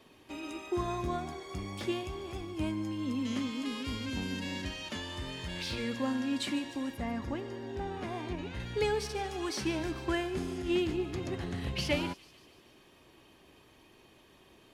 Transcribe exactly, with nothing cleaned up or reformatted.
过往天明，时光一去不再回来，留下无限回忆。谁